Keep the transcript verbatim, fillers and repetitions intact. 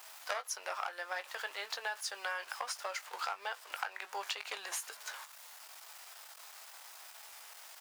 Dort sind auch alle weiteren internationalen Austauschprogramme und Angebote gelistet.